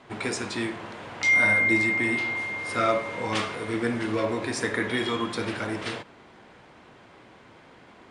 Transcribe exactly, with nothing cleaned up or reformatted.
मुख्य सचिव, डीजीपी साहब और विभिन्न विभागों के सेक्रेटरीज और उच्च अधिकारी थे।